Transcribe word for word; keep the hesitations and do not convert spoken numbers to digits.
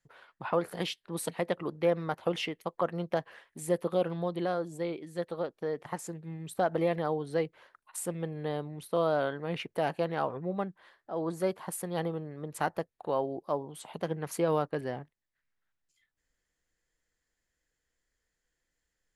وحاول تعيش تبص لحياتك لقدام، ما تحاولش تفكر ان انت ازاي تغير الماضي، لا ازاي ازاي تغ... ت- تحسن من المستقبل يعني، او ازاي تحسن من مستوى المعيشي بتاعك يعني، او عموما، او ازاي تحسن يعني من من سعادتك او او صحتك النفسية وهكذا يعني.